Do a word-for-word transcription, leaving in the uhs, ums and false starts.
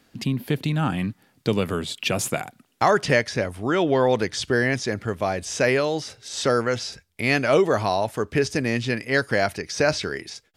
nineteen fifty-nine delivers just that. Our techs have real-world experience and provide sales, service, and overhaul for piston engine aircraft accessories.